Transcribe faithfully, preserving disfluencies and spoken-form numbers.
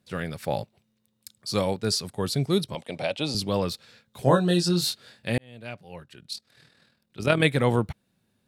during the fall. So this, of course, includes pumpkin patches as well as corn mazes and apple orchards. Does that make it over?